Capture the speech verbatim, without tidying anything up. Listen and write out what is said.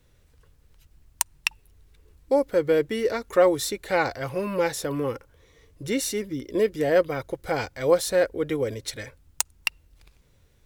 Wopɛ baabi akora wo sika a ɛho mma asɛm a, G C B ne beaeɛ baako pɛ a ɛwɔ sɛ wode w'ani kyerɛ.